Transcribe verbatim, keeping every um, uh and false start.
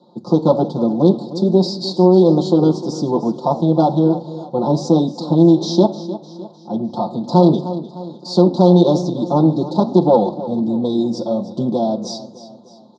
You click over to the link to this story in the show notes to see what we're talking about here. When I say tiny chip, I'm talking tiny. So tiny as to be undetectable in the maze of doodads